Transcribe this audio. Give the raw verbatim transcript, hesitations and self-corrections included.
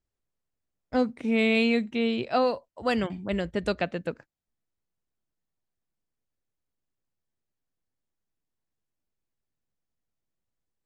Ok, ok. Oh, bueno, bueno, te toca, te toca.